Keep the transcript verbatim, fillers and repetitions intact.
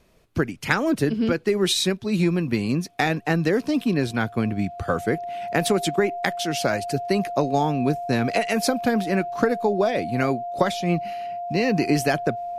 pretty talented, mm-hmm. but they were simply human beings, and, and their thinking is not going to be perfect. And so it's a great exercise to think along with them, and, and sometimes in a critical way, you know, questioning, is that the